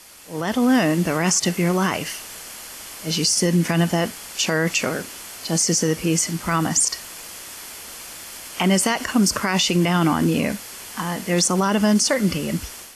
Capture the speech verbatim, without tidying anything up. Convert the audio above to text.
let alone the rest of your life, as you stood in front of that church or justice of the peace and promised. And as that comes crashing down on you, uh, there's a lot of uncertainty, and